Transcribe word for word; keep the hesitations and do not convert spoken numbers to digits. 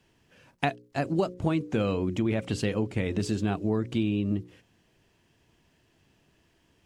At, at what point, though, do we have to say, okay, this is not working?